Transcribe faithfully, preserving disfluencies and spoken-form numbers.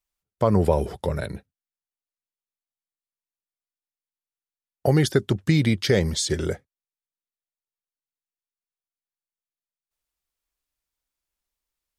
Panu Vauhkonen. Omistettu P D Jamesille.